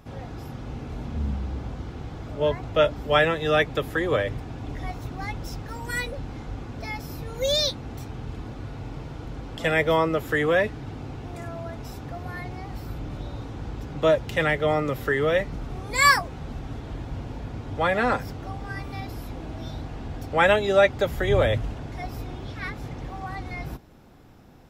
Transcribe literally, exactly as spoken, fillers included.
Well, but why don't you like the freeway? Because let's go on the street. Can I go on the freeway? No, let's go on the street. But can I go on the freeway? No. Why not? Let's go on the street. Why don't you like the freeway? Because we have to go on the